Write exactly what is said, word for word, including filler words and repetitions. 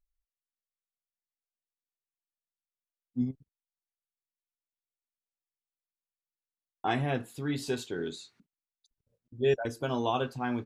Mhm. I had three sisters. Did I spent a lot of time with